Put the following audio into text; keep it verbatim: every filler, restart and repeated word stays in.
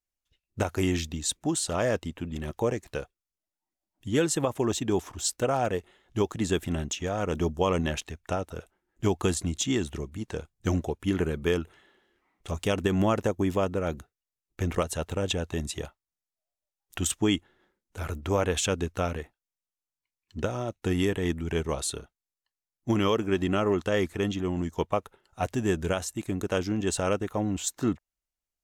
dacă ești dispus să ai atitudinea corectă. El se va folosi de o frustrare, de o criză financiară, de o boală neașteptată, de o căsnicie zdrobită, de un copil rebel sau chiar de moartea cuiva drag, pentru a-ți atrage atenția. Tu spui, dar doare așa de tare. Da, tăierea e dureroasă. Uneori grădinarul taie crengile unui copac atât de drastic încât ajunge să arate ca un stâlp